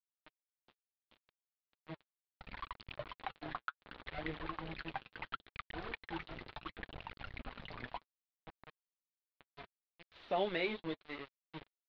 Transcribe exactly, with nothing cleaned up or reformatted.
São mesmo de